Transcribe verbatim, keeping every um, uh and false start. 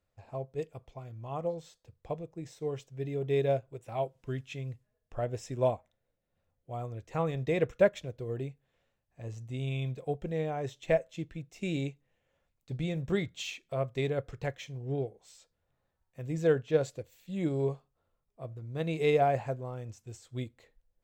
to help it apply models to publicly sourced video data without breaching privacy law, while an Italian data protection authority has deemed OpenAI's ChatGPT to be in breach of data protection rules. And these are just a few of the many A I headlines this week.